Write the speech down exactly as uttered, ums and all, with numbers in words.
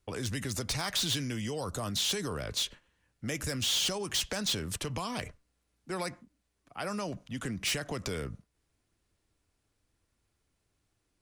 is because the taxes in New York on cigarettes make them so expensive to buy. They're like, I don't know, you can check what the